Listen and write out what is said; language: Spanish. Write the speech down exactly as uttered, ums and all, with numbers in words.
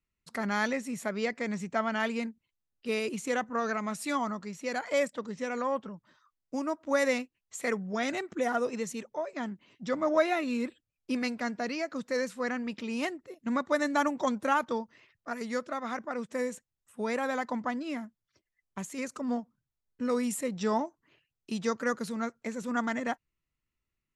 canales y sabía que necesitaban a alguien que hiciera programación o que hiciera esto, que hiciera lo otro. Uno puede ser buen empleado y decir, oigan, yo me voy a ir y me encantaría que ustedes fueran mi cliente. No me pueden dar un contrato para yo trabajar para ustedes fuera de la compañía. Así es como lo hice yo y yo creo que es una, esa es una manera